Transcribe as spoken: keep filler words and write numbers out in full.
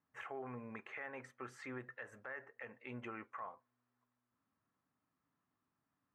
Throwing mechanics perceive it as bad and injury-prone.